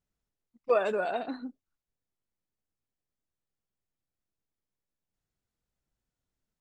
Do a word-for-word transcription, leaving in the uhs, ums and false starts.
对对，